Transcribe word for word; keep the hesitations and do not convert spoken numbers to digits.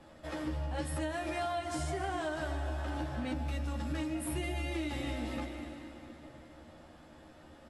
أسامي عشاق من كتب من سين